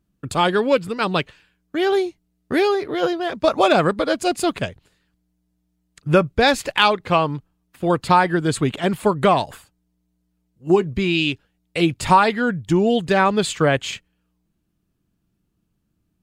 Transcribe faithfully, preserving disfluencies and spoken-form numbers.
or Tiger Woods. I'm like, really? Really? Really, man? But whatever. But that's, that's okay. The best outcome for Tiger this week and for golf would be a Tiger duel down the stretch